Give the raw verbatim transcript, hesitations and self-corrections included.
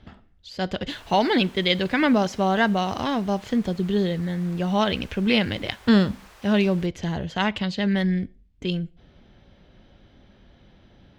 Så att, har man inte det, då kan man bara svara bara, ah, vad fint att du bryr dig, men jag har inget problem med det. Mm. Jag har det jobbigt så här och så här kanske, men det är inte